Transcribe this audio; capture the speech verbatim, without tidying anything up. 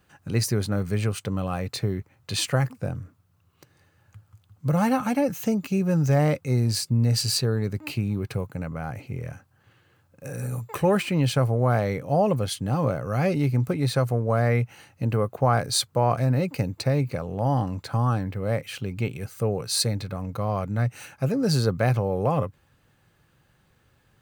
At least there was no visual stimuli to distract them. But I don't, I don't think even that is necessarily the key we're talking about here. Uh, cloistering yourself away, all of us know it, right? You can put yourself away into a quiet spot, and it can take a long time to actually get your thoughts centered on God. And I, I think this is a battle a lot of